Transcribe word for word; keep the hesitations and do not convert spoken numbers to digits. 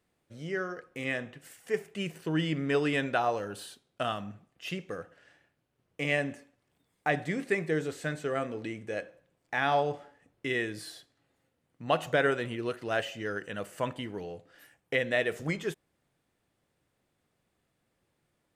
year and fifty-three million dollars um, cheaper. And I do think there's a sense around the league that Al is much better than he looked last year in a funky role. And that if we just